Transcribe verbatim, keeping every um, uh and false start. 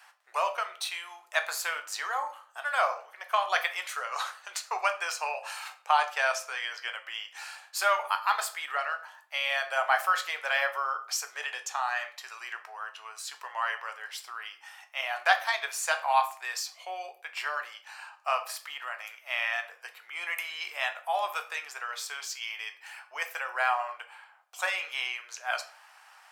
Welcome to episode zero? I don't know, we're going to call it like an intro to what this whole podcast thing is going to be. So, I'm a speedrunner, and uh, my first game that I ever submitted a time to the leaderboards was Super Mario Brothers three, and that kind of set off this whole journey of speedrunning and the community and all of the things that are associated with and around playing games as